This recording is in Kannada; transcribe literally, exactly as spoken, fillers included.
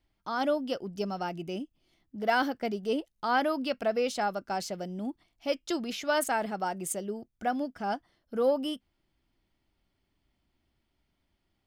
ಆರೋಗ್ಯ ಉದ್ಯಮವಾಗಿದೆ, ಗ್ರಾಹಕರಿಗೆ ಆರೋಗ್ಯ ಪ್ರವೇಶಾವಕಾಶವನ್ನು ಹೆಚ್ಚು ವಿಶ್ವಾಸಾರ್ಹವಾಗಿಸಲು ಪ್ರಮುಖ ರೋಗಿ